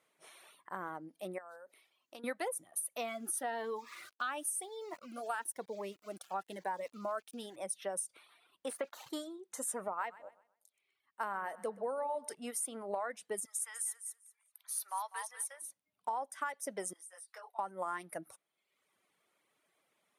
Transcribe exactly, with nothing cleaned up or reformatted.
um, in your in your business. And so I seen in the last couple of weeks when talking about it, marketing is just, it's the key to survival. Uh, the world, you've seen large businesses, small businesses, all types of businesses go online completely.